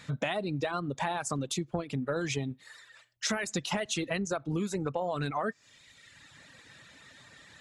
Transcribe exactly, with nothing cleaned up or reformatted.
batting down the pass on the two-point conversion, tries to catch it, ends up losing the ball, and an arc